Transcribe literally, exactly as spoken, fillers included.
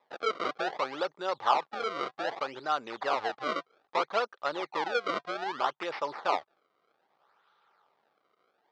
સંલગ્ન ભારતીય નૃત્ય સંઘના નેજા હેઠળ પથક અને કોરિયોગ્રાફીની નાટ્ય સંસ્થા